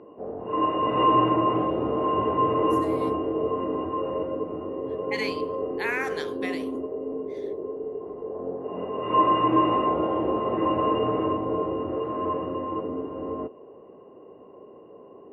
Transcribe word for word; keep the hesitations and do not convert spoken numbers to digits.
Peraí. Ah, não, peraí.